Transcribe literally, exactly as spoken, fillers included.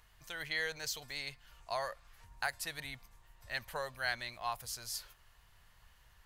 through here, and this will be our activity and programming offices.